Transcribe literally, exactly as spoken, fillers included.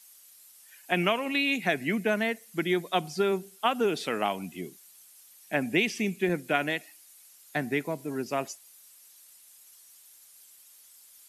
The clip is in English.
And not only have you done it, but you've observed others around you. And they seem to have done it, and they got the results.